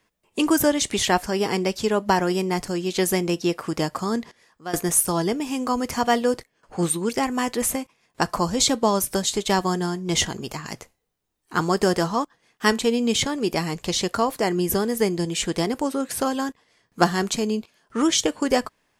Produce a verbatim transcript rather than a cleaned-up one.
این گزارش پیشرفت‌های اندکی را برای نتایج زندگی کودکان، وزن سالم هنگام تولد، حضور در مدرسه و کاهش بازداشت جوانان نشان می‌دهد. اما داده‌ها همچنین نشان می‌دهند که شکاف در میزان زندانی شدن بزرگسالان و همچنین رشد کودکان